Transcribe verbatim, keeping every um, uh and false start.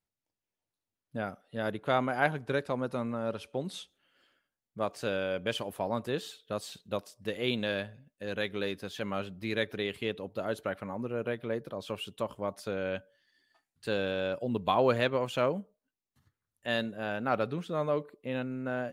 Ja, ja, die kwamen eigenlijk direct al met een uh, respons. Wat uh, best wel opvallend is. Dat, dat de ene uh, regulator zeg maar, direct reageert op de uitspraak van een andere regulator. Alsof ze toch wat uh, te onderbouwen hebben of zo. En uh, nou, dat doen ze dan ook in een, uh,